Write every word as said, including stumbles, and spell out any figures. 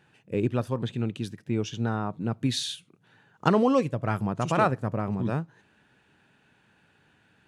ε, οι πλατφόρμες κοινωνικής δικτύωσης να, να πεις ανομολόγητα πράγματα, σωστό. Απαράδεκτα πράγματα. Mm.